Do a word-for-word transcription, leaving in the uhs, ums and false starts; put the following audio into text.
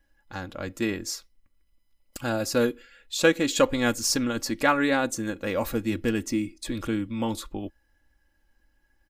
and ideas. Uh, so Showcase shopping ads are similar to gallery ads in that they offer the ability to include multiple